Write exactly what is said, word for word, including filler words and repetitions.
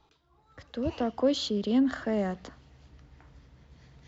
кто такой siren head